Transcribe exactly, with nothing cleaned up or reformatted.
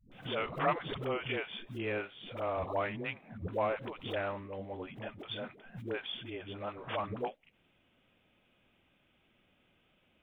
So Chromics Convergence is uh, widening. The wire puts down normally ten percent. This is an unrefundable.